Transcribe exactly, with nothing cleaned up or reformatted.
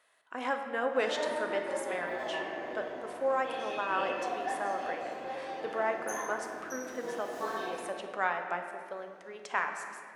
I have no wish to forbid this marriage, but before I can allow it to be celebrated, the bridegroom must prove himself worthy of such a bride by fulfilling three tasks.